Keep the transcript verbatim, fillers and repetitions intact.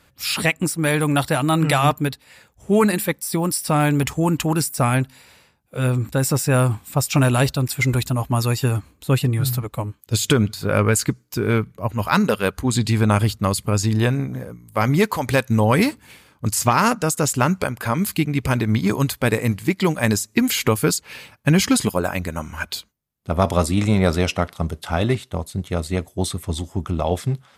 Schreckensmeldung nach der anderen mhm. gab, mit hohen Infektionszahlen, mit hohen Todeszahlen. Äh, da ist das ja fast schon erleichternd, zwischendurch dann auch mal solche, solche News mhm. zu bekommen. Das stimmt, aber es gibt äh, auch noch andere positive Nachrichten aus Brasilien. War mir komplett neu. Und zwar, dass das Land beim Kampf gegen die Pandemie und bei der Entwicklung eines Impfstoffes eine Schlüsselrolle eingenommen hat. Da war Brasilien ja sehr stark dran beteiligt. Dort sind ja sehr große Versuche gelaufen.